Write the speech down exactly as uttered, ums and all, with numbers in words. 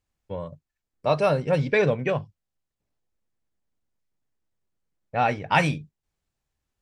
좋아. 나한테 한, 한 이백에 넘겨. 야, 이, 아니.